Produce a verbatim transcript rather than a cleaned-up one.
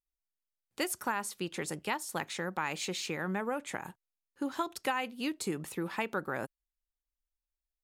This class features a guest lecture by Shishir Mehrotra, who helped guide YouTube through hypergrowth.